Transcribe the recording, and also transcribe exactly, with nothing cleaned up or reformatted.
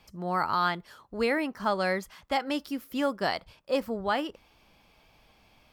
more on wearing colors that make you feel good. If white